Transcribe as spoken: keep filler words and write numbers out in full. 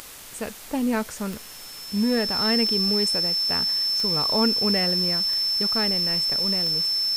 sä tämän jakson myötä ainakin muistat, että sulla on unelmia. Jokainen näistä unelmista